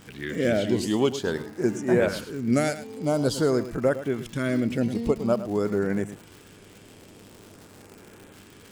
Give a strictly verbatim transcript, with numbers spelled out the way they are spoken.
You, yeah, just, you're wood shedding. It's, yeah, yes. not not necessarily productive time in terms of putting up wood or anything.